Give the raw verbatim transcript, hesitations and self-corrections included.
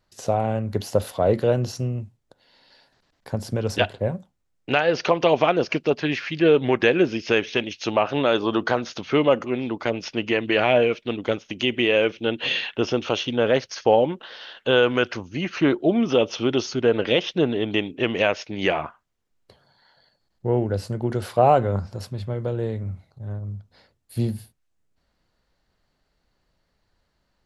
Zahlen? Gibt es da Freigrenzen? Kannst du mir das Ja, erklären? na, es kommt darauf an. Es gibt natürlich viele Modelle, sich selbstständig zu machen. Also du kannst eine Firma gründen, du kannst eine GmbH eröffnen, du kannst eine GbR eröffnen. Das sind verschiedene Rechtsformen. Äh, mit wie viel Umsatz würdest du denn rechnen in den, im ersten Jahr? Wow, das ist eine gute Frage. Lass mich mal überlegen. Ähm, wie,